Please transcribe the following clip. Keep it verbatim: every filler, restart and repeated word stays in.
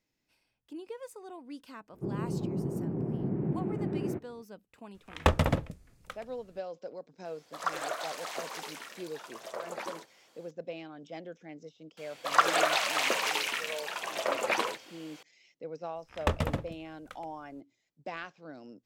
Can you give us a little recap of last year's assembly? What were the biggest bills of twenty twenty? Several of the bills that were proposed in Congress dealt with L G B T Q issues. For instance, there was the ban on gender transition care for women and girls and teens. There was also a ban on bathroom